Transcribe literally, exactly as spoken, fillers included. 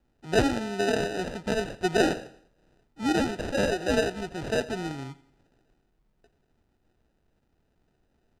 then the, the, the, even uh, this is happening